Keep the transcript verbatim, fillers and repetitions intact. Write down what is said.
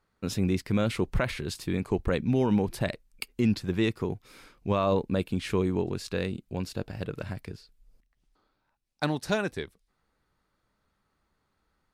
balancing these commercial pressures to incorporate more and more tech into the vehicle while making sure you always stay one step ahead of the hackers. An alternative